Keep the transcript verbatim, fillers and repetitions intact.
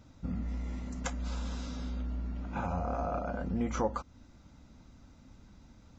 uh, neutral